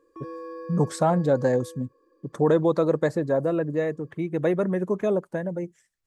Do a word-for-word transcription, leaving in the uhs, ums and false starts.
नुकसान ज्यादा है उसमें। तो थोड़े बहुत अगर पैसे ज्यादा लग जाए तो ठीक है भाई, पर मेरे को क्या लगता है ना भाई,